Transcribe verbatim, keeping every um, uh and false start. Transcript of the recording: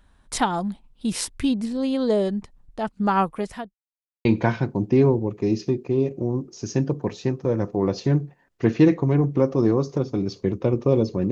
tongue, he speedily learned that Margaret had encaja contigo porque dice que un sesenta por ciento de la población prefiere comer un plato de ostras al despertar todas las mañanas.